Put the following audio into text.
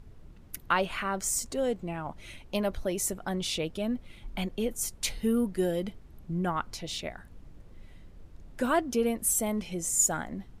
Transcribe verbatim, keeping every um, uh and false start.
I have stood now in a place of unshaken, and it's too good not to share. God didn't send his son